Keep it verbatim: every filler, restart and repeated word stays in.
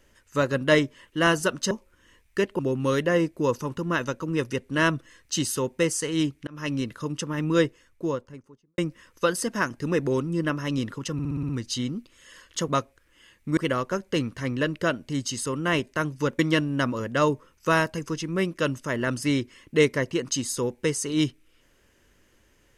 Và gần đây là Dậm Châu. Kết quả mới đây của Phòng Thương mại và Công nghiệp Việt Nam, chỉ số pê xê i năm hai nghìn không trăm hai mươi của Thành phố Hồ Chí Minh vẫn xếp hạng thứ mười bốn như năm hai nghìn không trăm mười chín. Trong bậc, nguyên khi đó các tỉnh thành lân cận thì chỉ số này tăng vượt. Nguyên nhân nằm ở đâu và Thành phố Hồ Chí Minh cần phải làm gì để cải thiện chỉ số pê xê i?